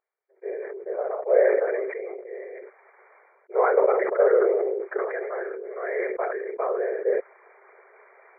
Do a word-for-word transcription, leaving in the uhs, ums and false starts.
eh, me da la puerta, en fin. Eh, no es lo más, pero creo que no es, no es participable.